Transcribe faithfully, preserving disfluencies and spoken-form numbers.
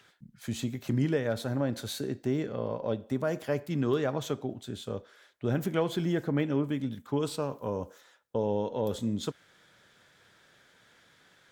fysik- og kemilærer, så han var interesseret i det, og, og det var ikke rigtig noget, jeg var så god til. Så du ved, han fik lov til lige at komme ind og udvikle lidt kurser, og, og, og sådan, så